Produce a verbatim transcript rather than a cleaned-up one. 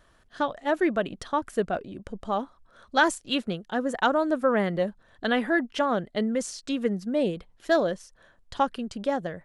How everybody talks about you, Papa. Last evening I was out on the veranda, and I heard John and Miss Stevens' maid, Phyllis, talking together.